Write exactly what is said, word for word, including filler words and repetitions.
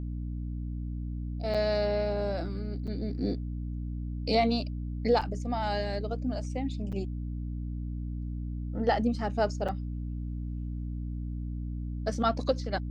آه... م- م- م- يعني لا، بس هما لغتهم الأساسية مش إنجليزي. لا، دي مش عارفاها بصراحة، بس ما أعتقدش. لا.